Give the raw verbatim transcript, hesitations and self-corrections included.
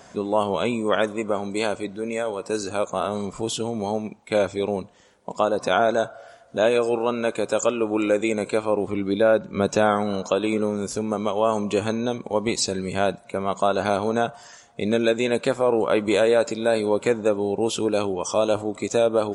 الله أن يعذبهم بها في الدنيا وتزهق أنفسهم وهم كافرون. وقال تعالى: لا يغرنك تقلب الذين كفروا في البلاد متاع قليل ثم مأواهم جهنم وبئس المهاد. كما قال ها هنا: إن الذين كفروا أي بآيات الله وكذبوا رسله وخالفوا كتابه